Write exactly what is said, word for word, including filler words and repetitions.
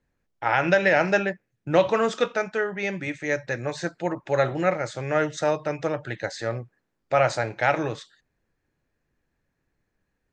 Ándale, ándale. No conozco tanto Airbnb, fíjate, no sé por, por alguna razón no he usado tanto la aplicación para San Carlos.